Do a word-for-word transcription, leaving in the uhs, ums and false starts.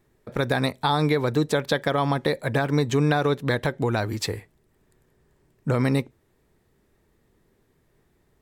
પ્રધાને આ અંગે વધુ ચર્ચા કરવા માટે અઢારમી જૂનના રોજ બેઠક બોલાવી છે. ડોમિનિક